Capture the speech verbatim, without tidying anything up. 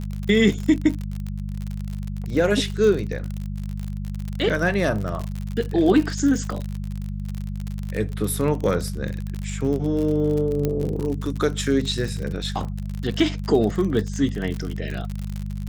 えー、よろしくみたいな。え、いや何やんな。え、おいくつですか？えっとその子はですね、小ろくか中いちですね確か。あ、じゃあ結構分別ついてないとみたいな。